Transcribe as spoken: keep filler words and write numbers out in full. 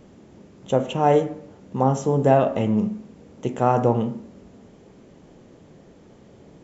Japchae Masoor Dal and Tekkadon